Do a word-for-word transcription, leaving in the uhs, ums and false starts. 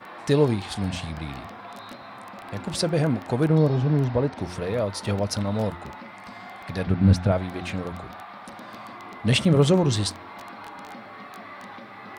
stylových slunečních brýlí. Jakub se během covidu rozhodl zbalit kufry a odstěhovat se na Mallorku, kde dodnes tráví většinu roku. V dnešním rozhovoru si